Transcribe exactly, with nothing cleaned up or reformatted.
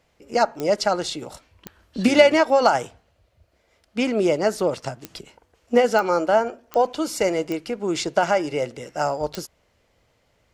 Yapmaya çalışıyor. Bilene kolay. Bilmeyene zor tabii ki. Ne zamandan? otuz senedir ki bu işi daha ileride. Daha otuz